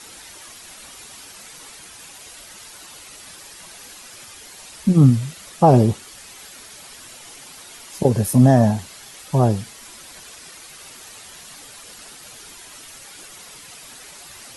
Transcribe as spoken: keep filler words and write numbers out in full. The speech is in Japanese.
うん。はい。そうですね。はい。